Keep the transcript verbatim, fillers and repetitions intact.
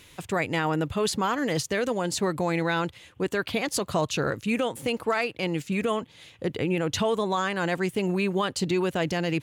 right now. And the postmodernists, they're the ones who are going around with their cancel culture. If you don't think right and if you don't, you know, toe the line on everything we want to do with identity